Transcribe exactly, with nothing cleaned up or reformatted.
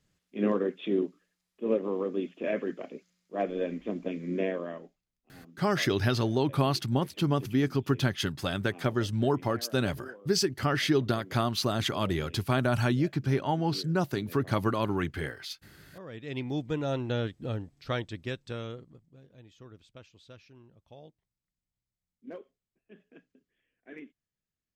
in order to deliver relief to everybody rather than something narrow. CarShield has a low-cost month-to-month vehicle protection plan that covers more parts than ever. Visit carshield.com slash audio to find out how you could pay almost nothing for covered auto repairs. All right. Any movement on uh, on trying to get uh, any sort of special session called? Nope. I mean,